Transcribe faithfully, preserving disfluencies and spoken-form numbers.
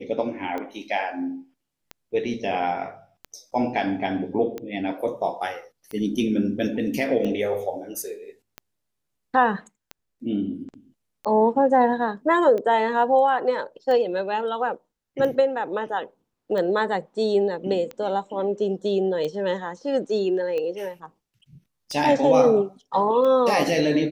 ก็ต้องหาวิธีการเพื่อที่จะป้องกันการบุกรุกในอนาคตต่อไปแต่จริงๆมันเป็นเป็นแค่องค์เดียวของหนังสือค่ะอืมโอ้เข้าใจแล้วค่ะน่าสนใจนะคะเพราะว่าเนี่ยเคยเห็นแวบๆแล้วแบบมันเป็นแบบมาจากเหมือนมาจากจีนแบบเบสตัวละครจีนๆหน่อยใช่ไหมคะชื่อจีนอะไรอย่างงี้ใช่ไหมคะใช่เพราะว่าอ๋อใช่ใช่เรื่องนี้